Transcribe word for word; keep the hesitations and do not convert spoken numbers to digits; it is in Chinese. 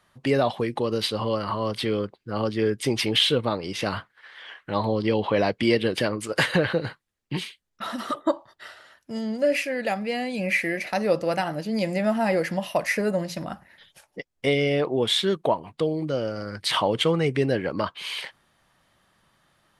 憋到回国的时候，然后就然后就尽情释放一下，然后又回来憋着这样子。嗯，那是两边饮食差距有多大呢？就你们那边话有什么好吃的东西吗？诶，我是广东的潮州那边的人嘛，